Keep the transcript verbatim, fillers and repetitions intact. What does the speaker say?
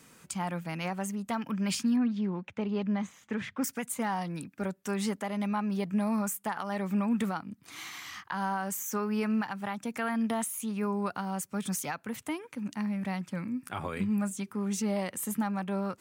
Čároven, já vás vítám u dnešního dílu, který je dnes trošku speciální, protože tady nemám jednoho hosta, ale rovnou dva. A jsou jim Vráťa Kalenda, C E O společnosti Uplifting. Ahoj Vráťo. Ahoj. Moc děkuju, že se s náma do